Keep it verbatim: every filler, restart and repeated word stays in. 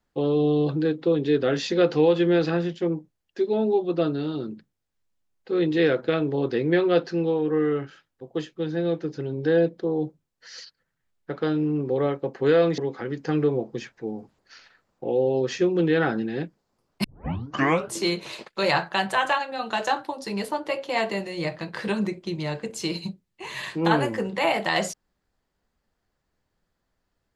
어, 근데 또 이제 날씨가 더워지면 사실 좀 뜨거운 거보다는 또 이제 약간 뭐 냉면 같은 거를 먹고 싶은 생각도 드는데 또 약간 뭐랄까 보양식으로 갈비탕도 먹고 싶고 어, 쉬운 문제는 아니네. 그렇지. 그거 약간 짜장면과 짬뽕 중에 선택해야 되는 약간 그런 느낌이야. 그치? 나는 음, 근데 날씨